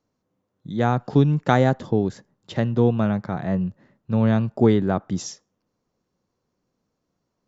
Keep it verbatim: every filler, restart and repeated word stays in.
Ya Kun Kaya Toast Chendol Melaka and Nonya Kueh Lapis